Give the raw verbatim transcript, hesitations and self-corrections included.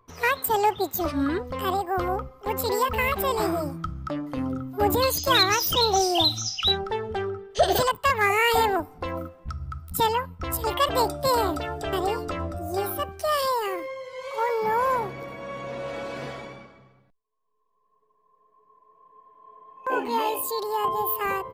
हाँ चलो पिचू। अरे गोमू, वो चिड़िया कहाँ चली गई? मुझे उसकी आवाज सुन रही है। मुझे लगता वहाँ है वो। चलो चलकर देखते हैं। अरे ये सब क्या है यहाँ? ओह नो, हो गया इस चिड़िया के साथ।